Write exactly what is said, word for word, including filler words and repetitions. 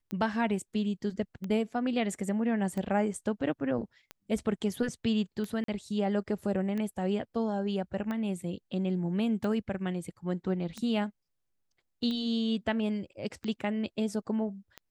bajar espíritus de, de familiares que se murieron hace rato, pero, pero es porque su espíritu, su energía, lo que fueron en esta vida, todavía permanece en el momento y permanece como en tu energía. Y también explican eso como